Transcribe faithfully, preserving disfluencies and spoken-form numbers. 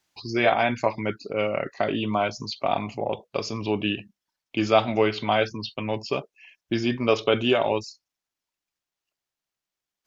sehr einfach mit äh, K I meistens beantworten. Das sind so die, die Sachen, wo ich es meistens benutze. Wie sieht denn das bei dir aus?